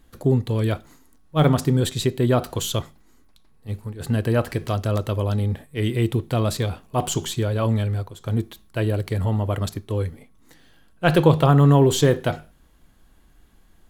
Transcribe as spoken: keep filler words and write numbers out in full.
kuntoon ja varmasti myöskin sitten jatkossa, niin kun jos näitä jatketaan tällä tavalla, niin ei, ei tule tällaisia lapsuksia ja ongelmia, koska nyt tämän jälkeen homma varmasti toimii. Lähtökohtahan on ollut se, että